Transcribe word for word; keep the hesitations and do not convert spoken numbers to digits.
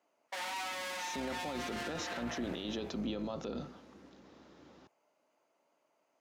Singapore is the best country in Asia to be a mother.